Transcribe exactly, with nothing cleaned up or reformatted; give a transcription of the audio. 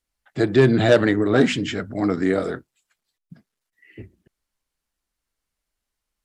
that didn't have any relationship one to the other.